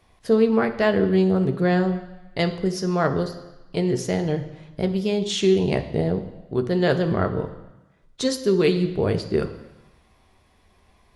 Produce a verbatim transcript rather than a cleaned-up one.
So he marked out a ring on the ground and placed the marbles in the center and began shooting at them with another marble, just the way you boys do.